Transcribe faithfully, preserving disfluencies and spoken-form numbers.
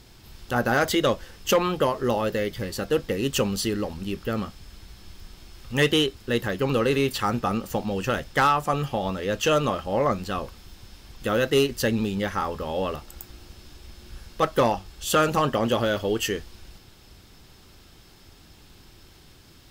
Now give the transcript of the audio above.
但係大家知道中國內地其實都幾重視農業㗎嘛，呢啲你提供到呢啲產品服務出嚟，加分項嚟嘅，將來可能就有一啲正面嘅效果㗎啦。不過商湯講咗佢嘅好處。